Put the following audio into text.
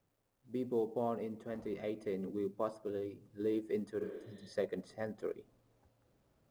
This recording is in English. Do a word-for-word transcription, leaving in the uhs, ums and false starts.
People born in twenty eighteen will possibly live into the twenty-second century.